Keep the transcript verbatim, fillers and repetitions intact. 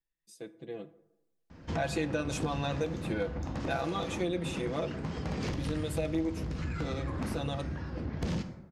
Hissettiriyor. Her şey danışmanlarda bitiyor. Ya ama şöyle bir şey var. Bizim mesela bir buçuk e, sana